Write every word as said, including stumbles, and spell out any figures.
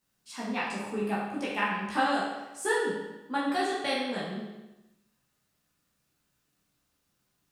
ฉันอยากจะคุยกับผู้จัดการของเธอซึ่งมันก็จะเป็นเหมือน